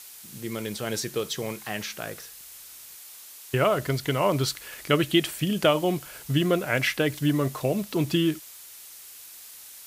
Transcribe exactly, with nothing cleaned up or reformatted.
wie man in so eine Situation einsteigt. Ja, ganz genau. Und das, glaube ich, geht viel darum, wie man einsteigt, wie man kommt. Und die